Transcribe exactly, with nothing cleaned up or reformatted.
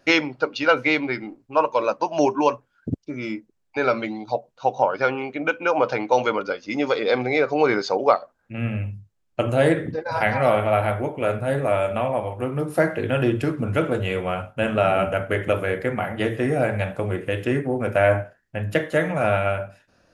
game, thậm chí là game thì nó là còn là top một luôn. Thì nên là mình học học hỏi theo những cái đất nước mà thành công về mặt giải trí như vậy, em nghĩ là không có gì là xấu cả. Ừ. Anh thấy Thế là hẳn rồi là Hàn Quốc là anh thấy là nó là một đất nước phát triển, nó đi trước mình rất là nhiều mà, nên là đặc biệt là về cái mảng giải trí hay ngành công nghiệp giải trí của người ta, nên chắc chắn là